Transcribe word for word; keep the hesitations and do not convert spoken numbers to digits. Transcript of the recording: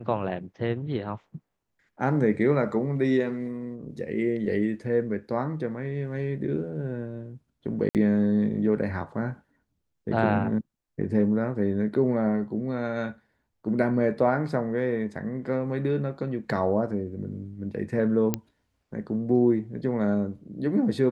còn làm thêm gì không? Anh thì kiểu là cũng đi em dạy dạy thêm về toán cho mấy mấy đứa ờ, chuẩn bị ờ, vô đại học á, thì À, cũng thì thêm đó thì nói chung là cũng ờ, cũng đam mê toán, xong cái sẵn có mấy đứa nó có nhu cầu á thì mình mình dạy thêm luôn, thì cũng vui. Nói chung là giống như hồi xưa